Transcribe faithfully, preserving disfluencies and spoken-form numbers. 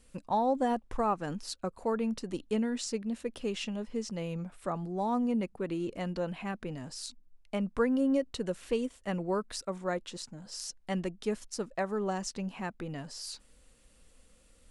all that province according to the inner signification of his name from long iniquity and unhappiness, and bringing it to the faith and works of righteousness, and the gifts of everlasting happiness.